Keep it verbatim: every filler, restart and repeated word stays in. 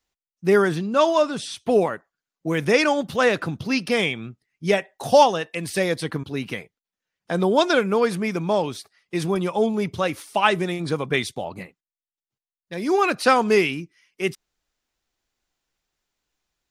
There is no other sport where they don't play a complete game, yet call it and say it's a complete game. And the one that annoys me the most is when you only play five innings of a baseball game. Now, you want to tell me it's